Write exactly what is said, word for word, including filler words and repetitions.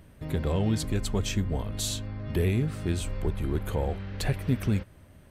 and always gets what she wants. Dave is what you would call technically